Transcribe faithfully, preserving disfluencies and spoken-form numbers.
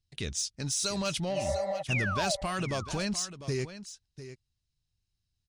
and so much more. So much and more. The best part about Quince, they